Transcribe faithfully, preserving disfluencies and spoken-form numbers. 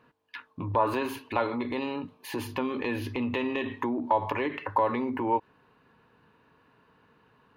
Buzz's plugin system is intended to operate according to a